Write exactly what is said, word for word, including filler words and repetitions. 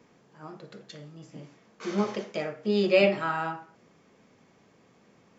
I want to took Chinese eh chemotherapy then uh